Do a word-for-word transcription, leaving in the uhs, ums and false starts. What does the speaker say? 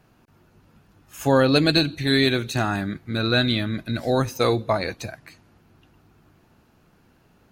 For a limited period of time, Millennium and Ortho Biotech.